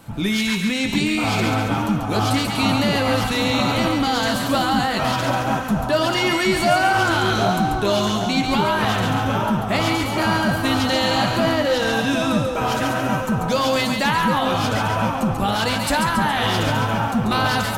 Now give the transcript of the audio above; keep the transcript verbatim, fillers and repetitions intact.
Leave me be, we're taking everything in my stride. Don't need reason, don't need rhyme. Ain't nothing that I'd better do. Going down, party time. My